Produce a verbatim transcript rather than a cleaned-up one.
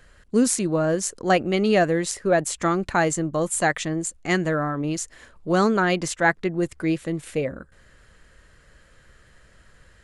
Lucy was, like many others who had strong ties in both sections and their armies, well nigh distracted with grief and fear.